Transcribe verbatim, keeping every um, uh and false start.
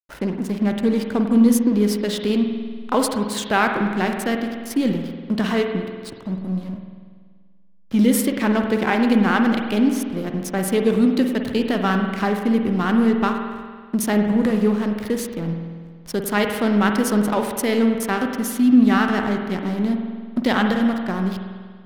finden sich natürlich Komponisten, die es verstehen, ausdrucksstark und gleichzeitig zierlich, unterhaltend zu komponieren. Die Liste kann noch durch einige Namen ergänzt werden. Zwei sehr berühmte Vertreter waren Carl Philipp Emanuel Bach und sein Bruder Johann Christian. Zur Zeit von Matthesons Aufzählung zarte sieben Jahre alt der eine und der andere noch gar nicht